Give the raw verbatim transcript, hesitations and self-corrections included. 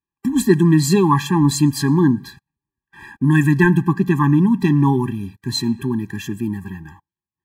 dus de Dumnezeu așa un simțământ, noi vedeam după câteva minute norii că se întunecă și vine vremea.